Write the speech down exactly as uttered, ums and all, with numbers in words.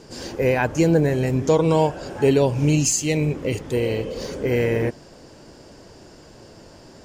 eh, atienden en el entorno de los mil cien este, eh,